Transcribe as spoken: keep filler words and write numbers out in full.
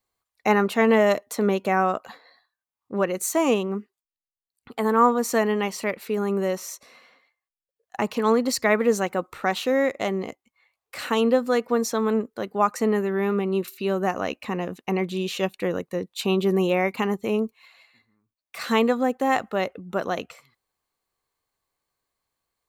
and I'm trying to to make out what it's saying, and then all of a sudden I start feeling this, I can only describe it as like a pressure, and kind of like when someone like walks into the room and you feel that like kind of energy shift or like the change in the air kind of thing. Kind of like that, but but like